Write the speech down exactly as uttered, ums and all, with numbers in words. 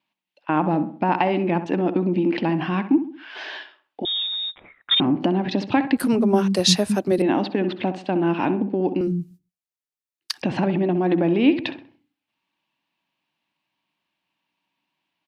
Aber bei allen gab es immer irgendwie einen kleinen Haken. Und dann habe ich das Praktikum gemacht. Der Chef hat mir den Ausbildungsplatz danach angeboten. Das habe ich mir nochmal überlegt.